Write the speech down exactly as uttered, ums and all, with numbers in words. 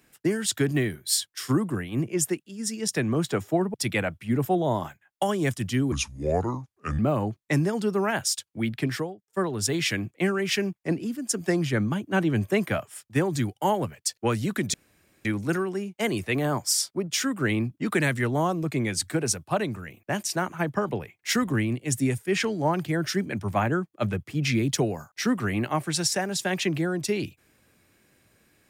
There's good news. TruGreen is the easiest and most affordable to get a beautiful lawn. All you have to do is water and mow, and they'll do the rest. Weed control, fertilization, aeration, and even some things you might not even think of. They'll do all of it, while you can do do literally anything else. With TruGreen, you can have your lawn looking as good as a putting green. That's not hyperbole. TruGreen is the official lawn care treatment provider of the P G A Tour. TruGreen offers a satisfaction guarantee.